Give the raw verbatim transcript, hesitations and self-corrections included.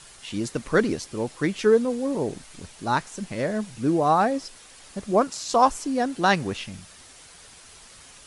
She is the prettiest little creature in the world, with flaxen hair, blue eyes, at once saucy and languishing.